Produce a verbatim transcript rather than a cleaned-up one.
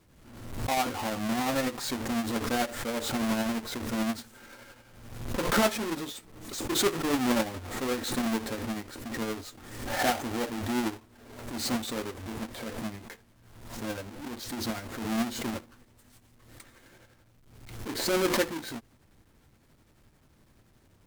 odd harmonics or things like that, false harmonics or things. Percussion is specifically known for extended techniques because half of what we do is some sort of different technique than what's designed for the instrument. Extended techniques